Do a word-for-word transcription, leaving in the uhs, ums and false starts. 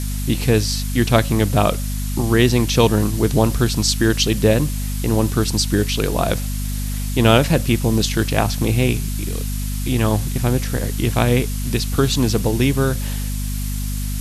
because you're talking about raising children with one person spiritually dead and one person spiritually alive. You know, I've had people in this church ask me, hey, you know, if I'm a tra- if I this person is a believer,